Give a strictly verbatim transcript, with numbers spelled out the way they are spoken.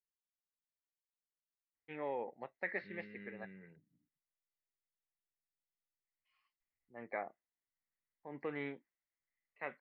品を全くう示してくれなくて、ーん。なんか、本当に、キャ